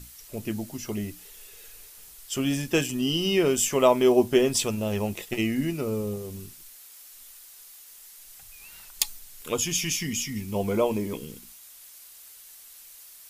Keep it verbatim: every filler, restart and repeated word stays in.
je comptais beaucoup sur les, sur les États-Unis, euh, sur l'armée européenne si on arrive à en créer une. euh. Ah, si, si, si, si. Non, mais là, on est, on,